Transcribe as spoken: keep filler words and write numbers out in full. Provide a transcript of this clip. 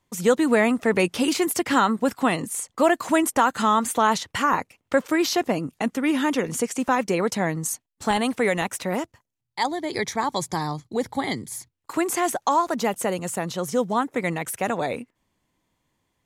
you'll be wearing for vacations to come with Quince. Go to quince.com slash pack for free shipping and three sixty-five day returns. Planning for your next trip? Elevate your travel style with Quince. Quince has all the jet-setting essentials you'll want for your next getaway,